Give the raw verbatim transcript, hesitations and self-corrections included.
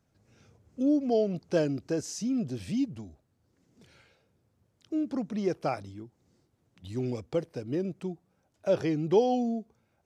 o montante assim devido. Um proprietário de um apartamento arrendou-o